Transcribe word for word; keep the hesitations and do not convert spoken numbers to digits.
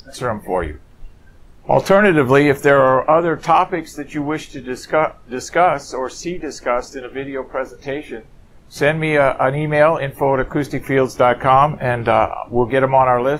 answer them for you. Alternatively, if there are other topics that you wish to discuss, discuss or see discussed in a video presentation, send me a, an email, info at acoustic fields dot com, and uh, we'll get them on our list.